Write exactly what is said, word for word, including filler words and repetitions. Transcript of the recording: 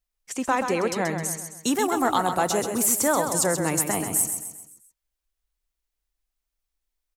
sixty-five day returns. Even when we're on a budget, we still deserve nice things.